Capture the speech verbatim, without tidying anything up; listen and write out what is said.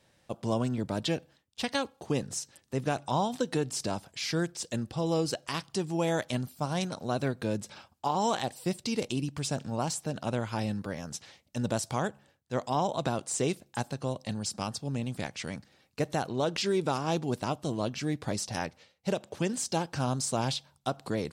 Blowing your budget? Check out Quince. They've got all the good stuff, shirts and polos, activewear and fine leather goods, all at fifty to eighty percent less than other high-end brands. And the best part? They're all about safe, ethical and responsible manufacturing. Get that luxury vibe without the luxury price tag. Hit up quince.com slash upgrade